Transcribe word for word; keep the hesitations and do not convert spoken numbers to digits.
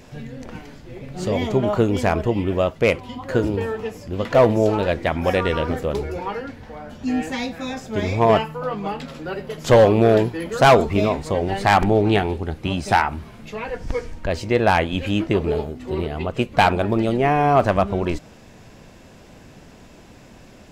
สองทุ่มครึ่งสามทุ่มหรือว่าแปดครึ่งหรือว่าเก้าโมงเลยก็จำบ่ได้เลยทุกตัวถึงฮอดสองโมงเช้าพี่น้องสองสามโมงยังคุณตีสามก็ชิได้หลายอีพีเติมเลยตัวนี้มาติดตามกันเบิ่งยาวๆถ้าว่าผู้